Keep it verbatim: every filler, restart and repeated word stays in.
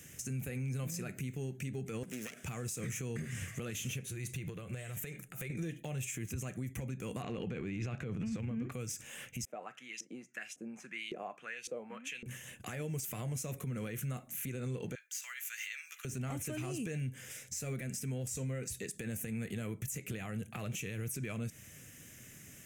and things, and obviously like people people build these like parasocial relationships with these people, don't they? And I think I think the honest truth is like we've probably built that a little bit with Isak over the mm-hmm. summer, because he's felt like he is he's destined to be our player so much, and I almost found myself coming away from that feeling a little bit sorry for him, because the narrative has been so against him all summer. It's it's been a thing that, you know, particularly Alan, Alan Shearer, to be honest.